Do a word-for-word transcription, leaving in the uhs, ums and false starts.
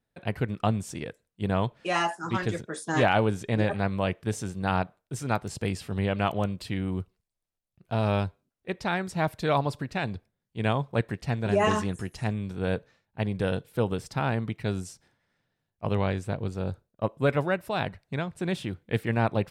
I couldn't unsee it, you know? Yes, one hundred percent. Because, yeah, I was in it yeah. and I'm like, this is not this is not the space for me. I'm not one to uh at times have to almost pretend, you know? Like pretend that yes. I'm busy and pretend that I need to fill this time, because otherwise that was a, a like a red flag, you know? It's an issue if you're not like